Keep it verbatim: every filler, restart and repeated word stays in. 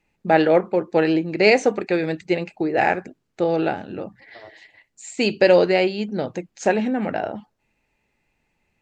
valor por, por el ingreso, porque obviamente tienen que cuidar todo la, lo... Sí, pero de ahí no, te sales enamorado.